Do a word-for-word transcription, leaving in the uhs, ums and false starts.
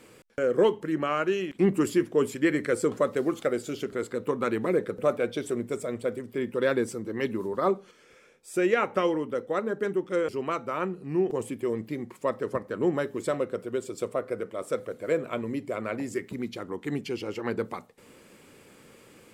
Rog primarii, inclusiv consilierii, că sunt foarte mulți care sunt și crescători de animale, că toate aceste unități administrative teritoriale sunt în mediul rural, să ia taurul de coarne, pentru că jumătate de an nu constituie un timp foarte, foarte lung, mai cu seamă că trebuie să se facă deplasări pe teren, anumite analize chimice, agrochimice și așa mai departe.